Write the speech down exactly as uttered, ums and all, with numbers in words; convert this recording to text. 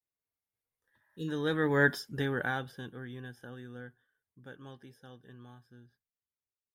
In the liverworts they were absent or unicellular, but multicelled in mosses.